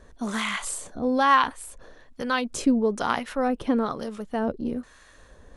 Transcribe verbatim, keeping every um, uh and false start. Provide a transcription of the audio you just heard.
Alas, alas, then I too will die, for I cannot live without you.